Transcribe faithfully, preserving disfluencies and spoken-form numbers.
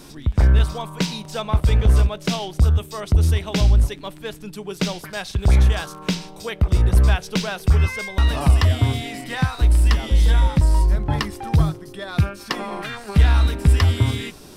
There's one for each of my fingers and my toes. To the first to say hello and sink my fist into his nose, smashing his chest. Quickly dispatch the rest with a similar galaxies, galaxies, M Bs throughout the galaxy, galaxy.